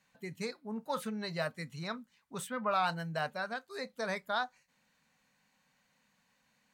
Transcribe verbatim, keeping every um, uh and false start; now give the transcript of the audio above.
थे, उनको सुनने जाते थे हम, उसमें बड़ा आनंद आता था। तो एक तरह का